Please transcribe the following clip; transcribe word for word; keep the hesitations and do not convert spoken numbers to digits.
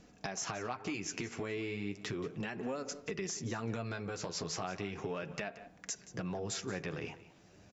As hierarchies give way to networks, it is younger members of society who adapt the most readily.